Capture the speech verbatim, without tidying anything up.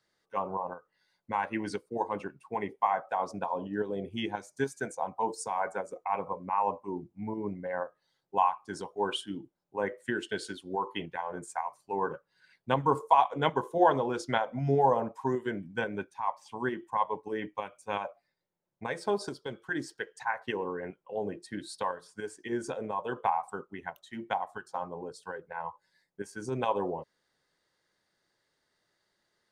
gun runner. Matt, he was a four hundred twenty-five thousand dollar yearling. He has distance on both sides as out of a Malibu Moon mare. Locked is a horse who, like Fierceness, is working down in South Florida. Number five, number four on the list, Matt, more unproven than the top three probably, but uh, Nice Host has been pretty spectacular in only two starts. This is another Baffert. We have two Bafferts on the list right now. This is another one.